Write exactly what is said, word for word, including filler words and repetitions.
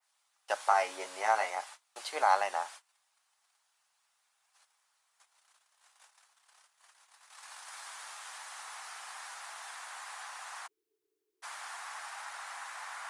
จะไปเย็นนี้อะไรเงี้ยมันชื่อร้านอะไรนะ